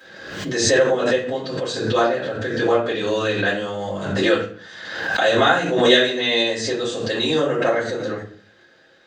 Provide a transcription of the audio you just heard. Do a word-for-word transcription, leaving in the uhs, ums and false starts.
de cero coma tres puntos porcentuales respecto al igual periodo del año anterior. Además, y como ya viene siendo sostenido en nuestra región de los